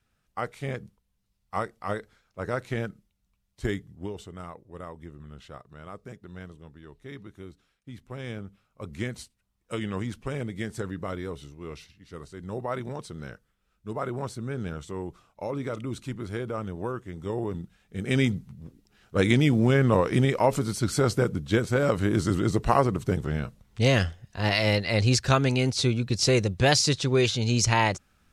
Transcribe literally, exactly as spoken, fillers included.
I can't, I, I like I can't take Wilson out without giving him a shot, man. I think the man is going to be okay because he's playing against, uh, you know, he's playing against everybody else as well, should I say. Nobody wants him there. Nobody wants him in there. So all he got to do is keep his head down and work and go. And, and any, like any win or any offensive success that the Jets have is, is, is a positive thing for him. Yeah, and, and he's coming into, you could say, the best situation he's had